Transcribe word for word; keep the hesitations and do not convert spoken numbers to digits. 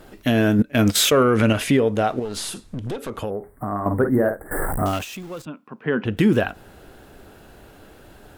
and and serve in a field that was difficult, uh, but yet uh, she wasn't prepared to do that.